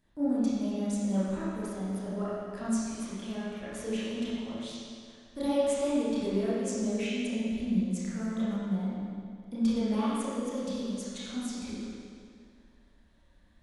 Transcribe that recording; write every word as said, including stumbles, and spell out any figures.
Only teenagers know proper sense of what constitutes the character of social intercourse, but I extend it to the various notions and opinions current among men, and to the mass of those ideas which constitute